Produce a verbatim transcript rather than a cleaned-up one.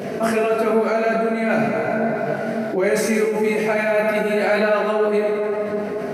آخرته على دنياه ويسير في حياته على ضوء